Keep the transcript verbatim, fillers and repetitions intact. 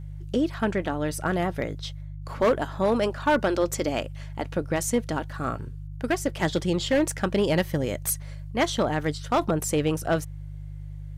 eight hundred dollars on average. Quote a home and car bundle today at Progressive dot com. Progressive Casualty Insurance Company and Affiliates. National average twelve-month savings of